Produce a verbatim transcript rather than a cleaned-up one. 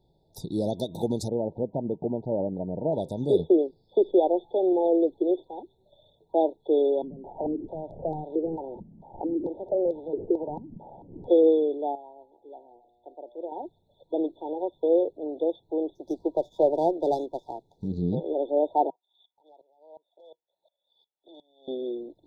I ara que comença a arribar el fred també comença a vendre més roba, també. Sí, sí, sí, sí ara estem molt optimistes perquè em pensa que arriben, em pensa que des d'octubre eh, les temperatures de mitjana va ser dos punts i pico per sobre de l'any passat. Uh -huh. I aleshores ara, amb l'arribada del fred i